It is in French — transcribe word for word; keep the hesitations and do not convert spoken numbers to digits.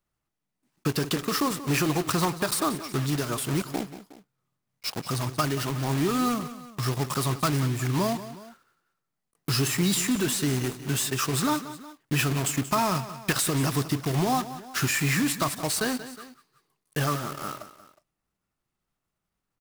Peut-être quelque chose, mais je ne représente personne, je le dis derrière ce micro. Je ne représente pas les gens de banlieue, je ne représente pas les musulmans. Je suis issu de ces, de ces choses-là, mais je n'en suis pas, personne n'a voté pour moi, je suis juste un Français. Et un,